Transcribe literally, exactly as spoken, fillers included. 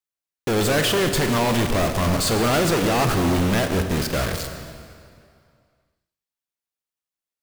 It was actually a technology platform. So when I was at Yahoo, we met with these guys.